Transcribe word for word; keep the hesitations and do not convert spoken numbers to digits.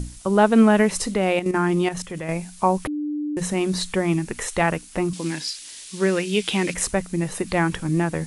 Eleven letters today and nine yesterday, all the same strain of ecstatic thankfulness. Really, you can't expect me to sit down to another.